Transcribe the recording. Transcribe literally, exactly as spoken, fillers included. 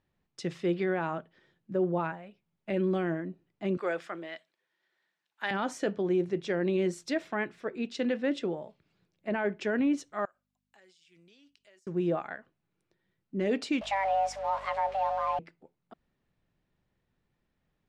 to figure out the why and learn and grow from it. I also believe the journey is different for each individual, and our journeys are as unique as we are. No two journeys will ever be alike.